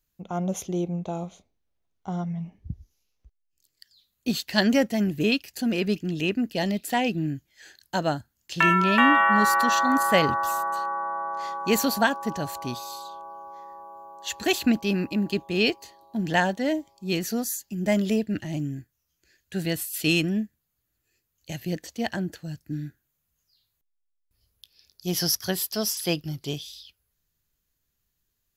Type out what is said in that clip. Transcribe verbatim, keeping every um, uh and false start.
und anders leben darf. Amen. Ich kann dir den Weg zum ewigen Leben gerne zeigen, aber klingeln musst du schon selbst. Jesus wartet auf dich. Sprich mit ihm im Gebet und lade Jesus in dein Leben ein. Du wirst sehen, er wird dir antworten. Jesus Christus segne dich.